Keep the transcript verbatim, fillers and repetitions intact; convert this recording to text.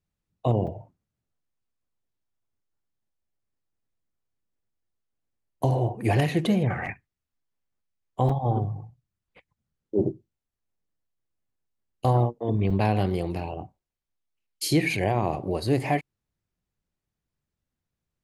哦哦，原来是这样呀。哦，我哦，哦明白了，明白了。其实啊，我最开始。